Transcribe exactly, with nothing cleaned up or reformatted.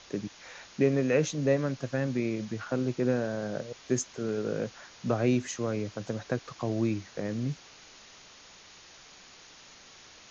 دي، لإن العيش دايمًا أنت فاهم بي بيخلّي كده التيست ضعيف شوية، فأنت محتاج تقويه، فاهمني؟